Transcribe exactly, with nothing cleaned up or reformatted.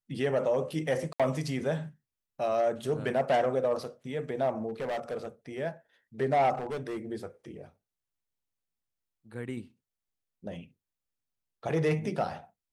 ये बताओ कि ऐसी कौन सी चीज है अ, जो हाँ। बिना पैरों के दौड़ सकती है, बिना मुंह के बात कर सकती है, बिना आंखों के देख भी सकती है। घड़ी। नहीं। घड़ी देखती कहाँ है?